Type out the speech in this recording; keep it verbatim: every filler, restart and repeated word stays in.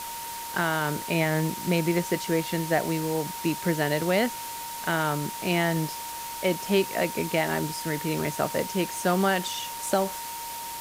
um, and maybe the situations that we will be presented with. Um, and it take, again, I'm just repeating myself. It takes so much self